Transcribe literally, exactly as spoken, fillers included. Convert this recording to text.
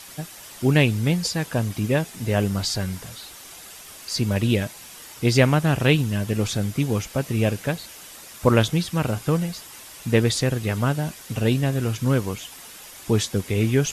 una inmensa cantidad de almas santas. Si María es llamada reina de los antiguos patriarcas, por las mismas razones debe ser llamada reina de los nuevos, puesto que ellos